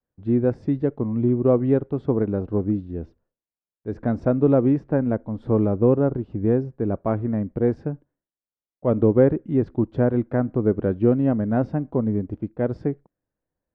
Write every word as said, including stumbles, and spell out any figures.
Gida silla con un libro abierto sobre las rodillas, descansando la vista en la consoladora rigidez de la página impresa, cuando ver y escuchar el canto de Brajoni amenazan con identificarse